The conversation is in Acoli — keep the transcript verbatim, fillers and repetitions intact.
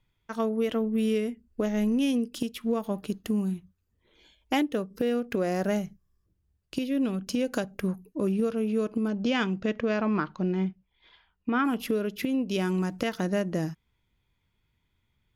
Dako owito wiye wek enginy kic woko ki tunge, ento pe otwere, kic onu tye ka tuk oyutoyut ma dyang pe twero makone, man ocwero cwiny dyang matek adada.